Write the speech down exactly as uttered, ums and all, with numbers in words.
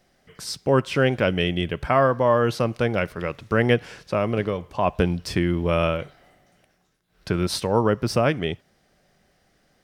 sports drink. I may need a power bar or something. I forgot to bring it. So I'm going to go pop into uh, to the store right beside me.